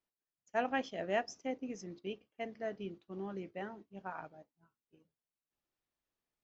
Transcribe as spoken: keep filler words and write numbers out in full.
Zahlreiche Erwerbstätige sind Wegpendler, die in Thonon-les-Bains ihrer Arbeit nachgehen.